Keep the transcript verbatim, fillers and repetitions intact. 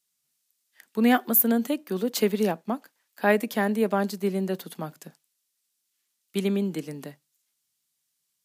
Bunu yapmasının tek yolu çeviri yapmak, kaydı kendi yabancı dilinde tutmaktı. Bilimin dilinde.